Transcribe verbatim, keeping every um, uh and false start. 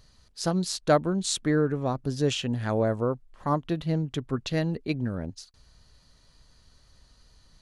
Some stubborn spirit of opposition, however, prompted him to pretend ignorance.